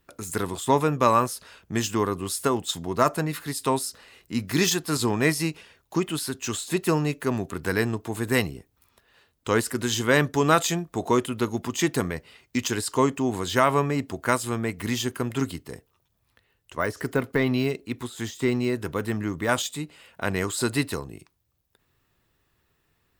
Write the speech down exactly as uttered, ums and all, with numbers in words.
здравословен баланс между радостта от свободата ни в Христос и грижата за онези, които са чувствителни към определено поведение. Той иска да живеем по начин, по който да го почитаме и чрез който уважаваме и показваме грижа към другите. Това иска търпение и посвещение да бъдем любящи, а не осъдителни.